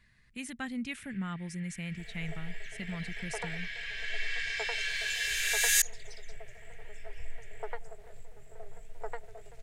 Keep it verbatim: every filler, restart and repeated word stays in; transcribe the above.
"These are but indifferent marbles in this antechamber," said Monte Cristo.